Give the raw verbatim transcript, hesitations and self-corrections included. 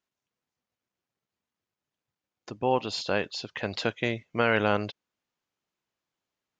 The border states of Kentucky, Maryland.